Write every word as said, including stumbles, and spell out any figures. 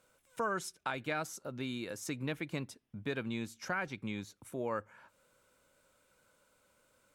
First, I guess the significant bit of news, tragic news for